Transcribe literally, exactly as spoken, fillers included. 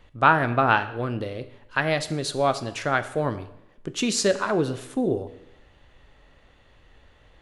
By and by, one day, I asked Miss Watson to try for me, but she said I was a fool.